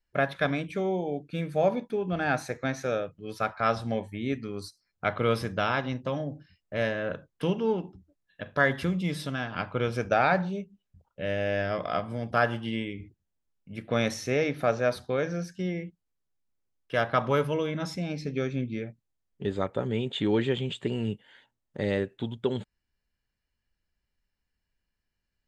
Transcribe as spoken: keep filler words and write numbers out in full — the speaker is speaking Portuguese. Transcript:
praticamente o, o que envolve tudo, né? A sequência dos acasos movidos, a curiosidade. Então, é, tudo é, partiu disso, né? A curiosidade, é, a vontade de, de conhecer e fazer as coisas que, que acabou evoluindo a ciência de hoje em dia. Exatamente. E hoje a gente tem é, tudo tão